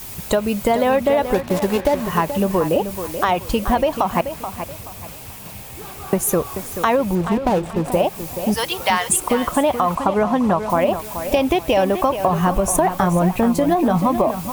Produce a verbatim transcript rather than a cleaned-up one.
উচ্চ বিদ্যালয়ৰ দ্বাৰা প্ৰতিযোগিতাত ভাগ ল'বলৈ আৰ্থিকভাৱে সহায় কৈছো আৰু বুজি পাইছো যে যদি ডান্স স্কুলখনে অংশগ্ৰহণ নকৰে তেন্তে তেওঁলোকক অহা বছৰ আমন্ত্ৰণ জনোৱা নহ'ব।